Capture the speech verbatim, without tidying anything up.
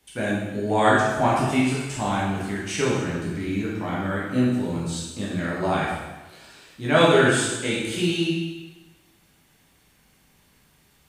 Spend large quantities of time with your children to be the primary influence in their life. You know, there's a key